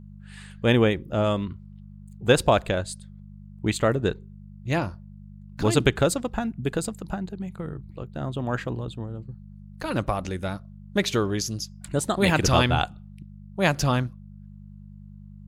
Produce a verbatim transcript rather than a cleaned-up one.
But anyway, um, this podcast, we started it. Yeah. Kind was it because of a pan- because of the pandemic or lockdowns or martial laws or whatever? Kind of badly that. Mixture of reasons. Let's not we make had it time. About that. We had time.